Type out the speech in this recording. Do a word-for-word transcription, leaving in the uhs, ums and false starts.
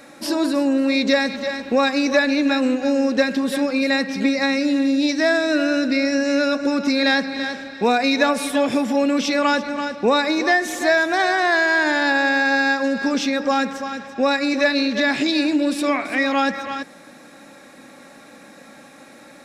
زوجت وإذا الموءودة سئلت بأي ذنب قتلت وإذا الصحف نشرت وإذا السماء كشطت وإذا الجحيم سعرت